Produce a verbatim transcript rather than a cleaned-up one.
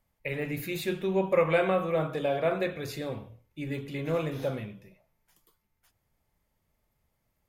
El edificio tuvo problemas durante la Gran Depresión y declinó lentamente.